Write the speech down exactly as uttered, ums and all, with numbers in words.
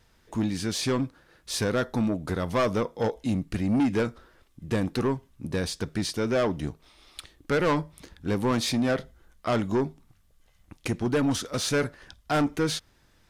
actualización será como grabada o imprimida dentro de esta pista de audio. Pero le voy a enseñar algo que podemos hacer antes